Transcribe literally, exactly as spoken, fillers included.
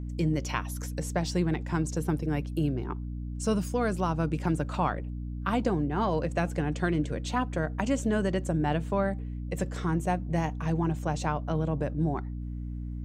in the tasks, especially when it comes to something like email. So the floor is lava becomes a card. I don't know if that's going to turn into a chapter. I just know that it's a metaphor. It's a concept that I want to flesh out a little bit more.